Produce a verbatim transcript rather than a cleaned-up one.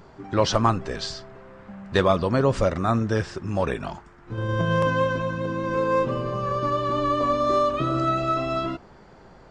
Los amantes, de Baldomero Fernández Moreno.